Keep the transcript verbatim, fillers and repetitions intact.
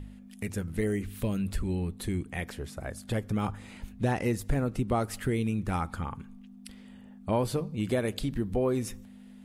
It's a very fun tool to exercise. Check them out. That is penalty box training dot com. Also, you got to keep your boys